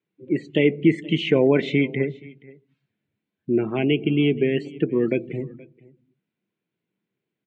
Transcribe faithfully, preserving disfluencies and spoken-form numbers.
इस टाइप की इसकी शॉवर शीट है, नहाने के लिए बेस्ट प्रोडक्ट है।